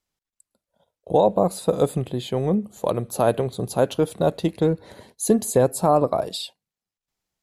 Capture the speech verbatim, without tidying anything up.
Rohrbachs Veröffentlichungen, vor allem Zeitungs- und Zeitschriftenartikel, sind sehr zahlreich.